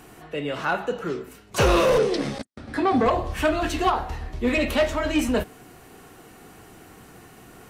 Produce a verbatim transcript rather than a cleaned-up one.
then you'll have the proof. Come on, bro, show me what you got. You're gonna catch one of these in the